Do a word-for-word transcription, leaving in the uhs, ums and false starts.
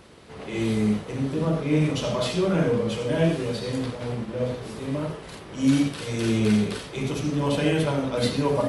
Eh, es un tema que nos apasiona en lo personal, que hacemos, estamos vinculados a este tema, y eh, estos últimos años han, han sido